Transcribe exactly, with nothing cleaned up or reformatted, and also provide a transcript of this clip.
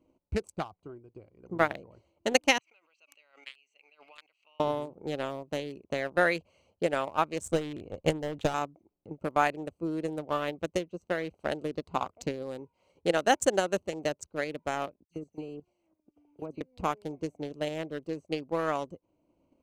pit stop during the day. That we right. enjoy. And the cast members up there are amazing. They're wonderful. Mm-hmm. You know, they, they're very, you know, obviously in their job in providing the food and the wine, but they're just very friendly to talk to. And, you know, that's another thing that's great about Disney, whether you're talking Disneyland or Disney World.